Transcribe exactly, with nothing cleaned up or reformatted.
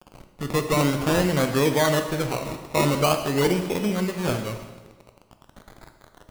He put on the thing, and I drove on up to the house. Found the doctor waiting for me under the window.